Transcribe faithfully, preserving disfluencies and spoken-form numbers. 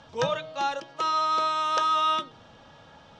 ਗੁਰ ਕਰਤਾ